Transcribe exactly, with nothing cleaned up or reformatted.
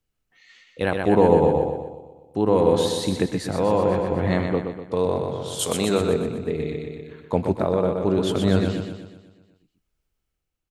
Era puro, puros sintetizadores, por ejemplo, todos sonidos de, de computadora, puros sonidos